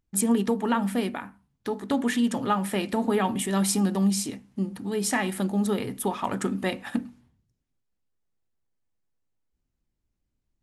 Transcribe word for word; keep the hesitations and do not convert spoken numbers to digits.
经历都不浪费吧，都不都不是一种浪费，都会让我们学到新的东西。嗯，为下一份工作也做好了准备。